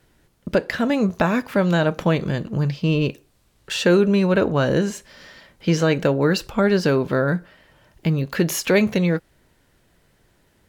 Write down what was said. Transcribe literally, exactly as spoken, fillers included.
But coming back from that appointment, when he showed me what it was, he's like, the worst part is over and you could strengthen your